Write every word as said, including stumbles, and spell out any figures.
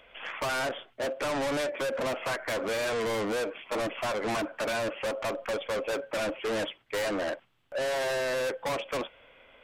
faz, então o neto é trançar cabelo, é trançar uma trança para depois fazer trancinhas pequenas. É, construção